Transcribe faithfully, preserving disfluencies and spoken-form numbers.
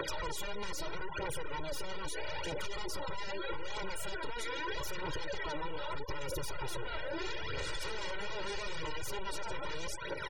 las personas, a grupos organizados que quieran se puedan unir a nosotros y hacer un frente común contra esta situación. Sí, de verdad, agradecemos este país.